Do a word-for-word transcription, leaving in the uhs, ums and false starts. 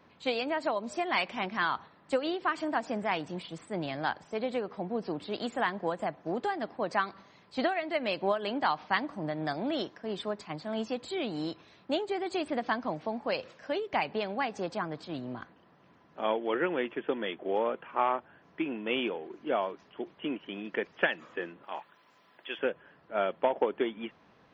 是严教授，我们先来看看啊，九一发生到现在已经十四年了，随着这个恐怖组织伊斯兰国在不断的扩张，许多人对美国领导反恐的能力可以说产生了一些质疑。您觉得这次的反恐峰会可以改变外界这样的质疑吗？呃，我认为就是美国它并没有要做进行一个战争啊，就是呃，包括对伊